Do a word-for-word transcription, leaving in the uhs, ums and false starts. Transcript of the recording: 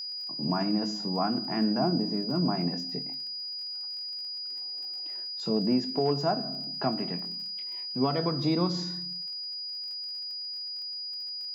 minus one and the this is the minus j. So these poles are completed. What about zeros?